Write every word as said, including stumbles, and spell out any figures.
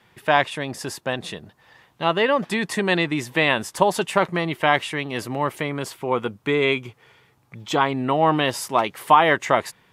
Manufacturing suspension. Now, they don't do too many of these vans. Tulsa Truck Manufacturing is more famous for the big, ginormous, like, fire trucks.